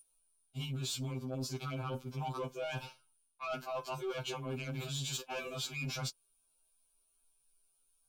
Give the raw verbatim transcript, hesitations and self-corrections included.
he was one of the ones that kind of helped with the hook up there. And I thought we were jumping again because it's just endlessly interesting.